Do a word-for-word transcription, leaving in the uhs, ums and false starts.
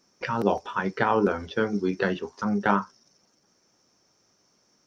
卡樂派膠量將會繼續增加